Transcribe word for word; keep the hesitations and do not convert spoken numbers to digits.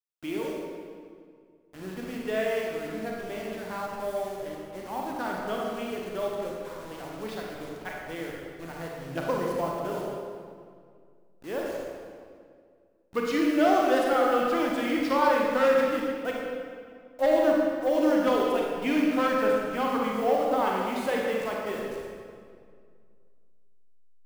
feel. And there's going to be a day where you have to manage your household, and, and oftentimes don't we as adults go, golly, I wish I could go back there when I had no responsibility. Yes? But you know that's not really true, so you try to encourage them. Like older, older adults, like you encourage us, younger people all the time, and you say things like this.